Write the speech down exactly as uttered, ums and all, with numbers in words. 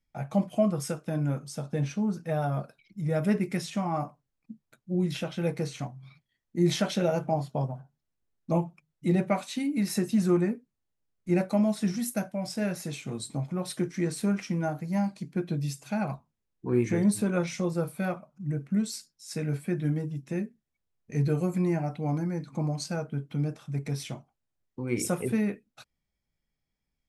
à comprendre certaines, certaines choses. Et à- il y avait des questions à- où il cherchait la question. Il cherchait la réponse, pardon. Donc, il est parti, il s'est isolé, il a commencé juste à penser à ces choses. Donc, lorsque tu es seul, tu n'as rien qui peut te distraire. Oui, Tu as une exactement. seule chose à faire le plus, c'est le fait de méditer et de revenir à toi-même et de commencer à te, te mettre des questions. Oui, Ça et fait